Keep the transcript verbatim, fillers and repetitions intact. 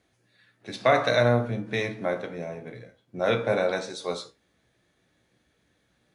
Despite the arrow of impaired motor behavior, no paralysis was